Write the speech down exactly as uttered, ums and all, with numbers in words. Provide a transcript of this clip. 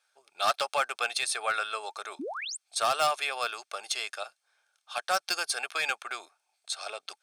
నాతో పాటు పనిచేసే వాళ్లల్లో ఒకరు చాలా అవయవాలు పనిచేయక హఠాత్తుగా చనిపోయినప్పుడు చాలా దుఃఖం